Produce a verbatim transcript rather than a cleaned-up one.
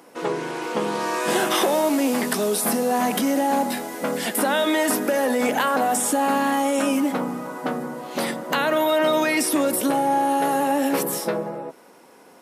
Hold me close till I get up. Time is barely on our side. I don't wanna waste what's left.